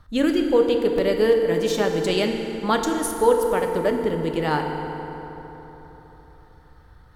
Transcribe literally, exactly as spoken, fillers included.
இறுதிப் போட்டிக்குப் பிறகு ரஜிஷா விஜயன் மற்றொரு ஸ்போர்ட்ஸ் படத்துடன் திரும்புகிறார்.